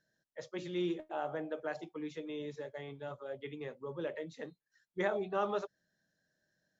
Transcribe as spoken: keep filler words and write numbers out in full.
especially uh, when the plastic pollution is uh, kind of uh, getting a global attention. We have enormous